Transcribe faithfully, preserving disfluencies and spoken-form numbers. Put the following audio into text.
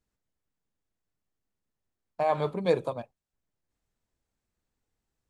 É o meu primeiro também.